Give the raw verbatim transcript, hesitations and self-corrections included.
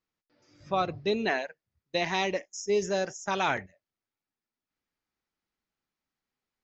For dinner they had Caesar salad.